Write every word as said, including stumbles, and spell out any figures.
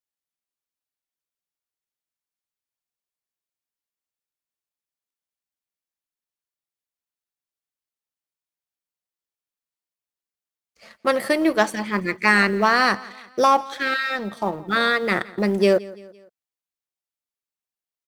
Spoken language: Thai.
มันขึ้นอยู่กับสถานการณ์ว่า รอบข้างของบ้านน่ะมัน เยอะ